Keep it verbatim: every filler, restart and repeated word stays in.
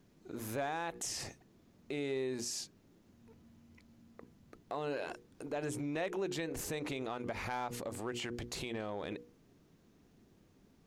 that is uh, that is negligent thinking on behalf of Richard Pitino and